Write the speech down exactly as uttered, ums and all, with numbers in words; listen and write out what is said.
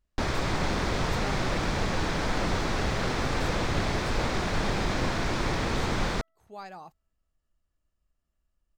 Quite off.